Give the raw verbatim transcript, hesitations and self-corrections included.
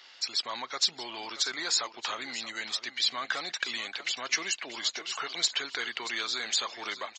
წლის მამაკაცი ბოლო ორი წელია საკუთარი მინივენის ტიპის მანქანით კლიენტებს, მათ შორის ტურისტებს, ქვეყნის მთელ ტერიტორიაზე ემსახურება.